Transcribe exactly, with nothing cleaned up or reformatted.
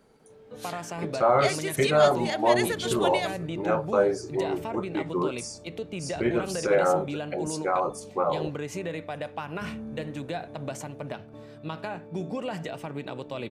Para sahabat, kita meresetkan di tubuh Ja'far bin Abu Thalib itu tidak kurang daripada sembilan puluh luka yang berisi daripada panah dan juga tebasan pedang. Maka gugurlah Ja'far bin Abu Thalib.